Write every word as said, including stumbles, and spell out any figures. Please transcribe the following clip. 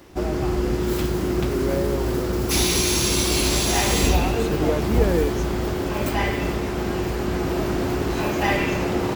So the idea is